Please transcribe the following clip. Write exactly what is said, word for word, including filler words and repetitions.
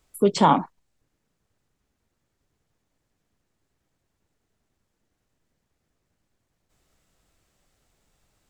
Escuchaba.